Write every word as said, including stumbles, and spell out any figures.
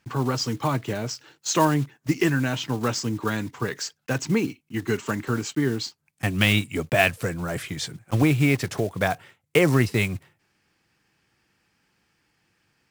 Pro Wrestling Podcast, starring the International Wrestling Grand Prix. That's me, your good friend Curtis Spears. And me, your bad friend Rafe Hewson. And we're here to talk about everything